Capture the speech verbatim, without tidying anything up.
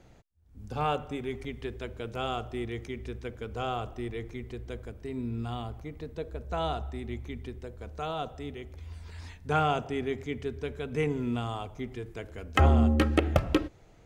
धा तिरे किट तक धा तिरे किट तक धा तिरे किट तक तिन्ना किट तक ता तिरे किट तक ता तिरे धा तिरे किट तक धिन्ना किट तक धा।